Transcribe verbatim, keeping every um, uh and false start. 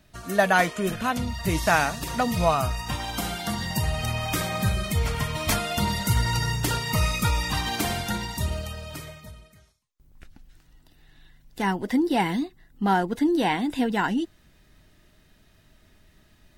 là Đài Truyền thanh thị xã Đông Hòa. Chào quý thính giả, mời quý thính giả theo dõi